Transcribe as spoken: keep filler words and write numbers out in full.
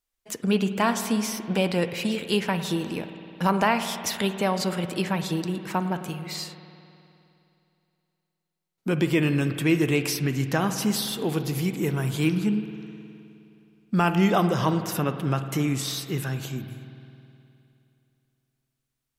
Meditaties bij de vier evangeliën. Vandaag spreekt hij ons over het evangelie van Mattheüs. We beginnen een tweede reeks meditaties over de vier evangeliën, maar nu aan de hand van het Mattheüs-evangelie.